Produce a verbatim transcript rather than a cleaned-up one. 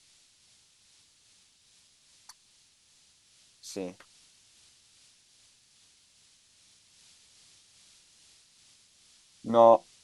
Sì. No,